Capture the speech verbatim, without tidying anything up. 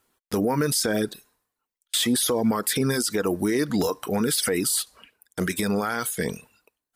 The woman said she saw Martinez get a weird look on his face and begin laughing.